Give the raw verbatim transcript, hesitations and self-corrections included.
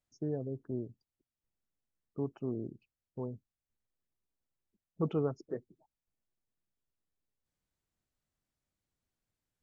C'est avec euh, d'autres euh, ouais, d'autres aspects.